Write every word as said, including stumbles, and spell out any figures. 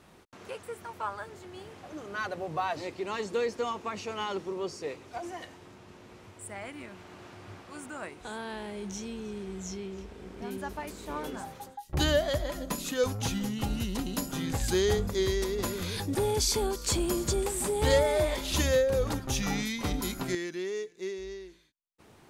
O que, que vocês estão falando de mim? Não, nada, bobagem. É que nós dois estamos apaixonados por você. Mas é. Sério? Os dois? Ai, Didi. Não nos apaixona. Deixa eu te dizer. Deixa eu te dizer. Deixa eu te querer.